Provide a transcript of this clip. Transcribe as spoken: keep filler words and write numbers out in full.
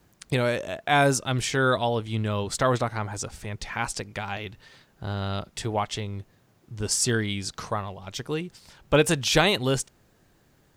you know, as I'm sure all of you know, Star Wars dot com has a fantastic guide uh, to watching the series chronologically, but it's a giant list